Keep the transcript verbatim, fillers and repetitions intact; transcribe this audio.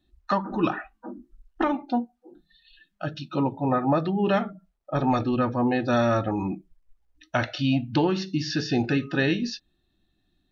calcular. Pronto. Aqui colocou na armadura. A armadura vai me dar aqui dois e sessenta e três.